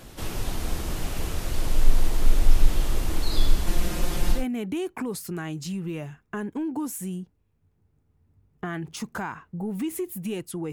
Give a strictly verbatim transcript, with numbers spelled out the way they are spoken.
Benin dey close to Nigeria, and Ngozi and Chuka go visit there to